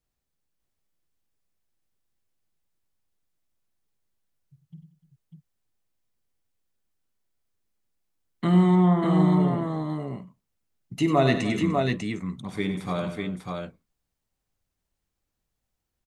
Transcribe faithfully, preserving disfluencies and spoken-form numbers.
Mm, Die Die Malediven, Malediven, auf jeden Fall. auf jeden Fall.